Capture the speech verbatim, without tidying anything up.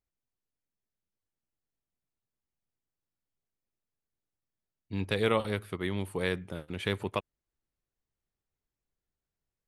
انت ايه رأيك في بيومي فؤاد؟ انا شايفه